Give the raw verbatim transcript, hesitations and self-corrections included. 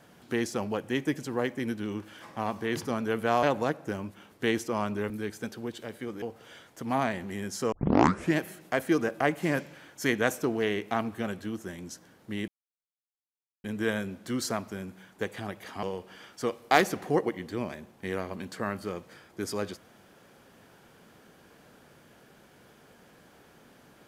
based on what they think is the right thing to do, uh, based on their value. I elect them based on their, the extent to which I feel they to mine. I mean, so I, can't, I feel that I can't say that's the way I'm going to do things, I mean, and then do something that kind of counts. So I support what you're doing, you know, in terms of this legislation.